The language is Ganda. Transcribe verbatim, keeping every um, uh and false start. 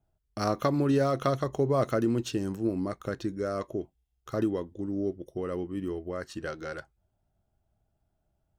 Akamuli ak'akakobe akalimu kyenvu mu makkati gaako kali waggulu w'obukoola bubiri obwa kiragala.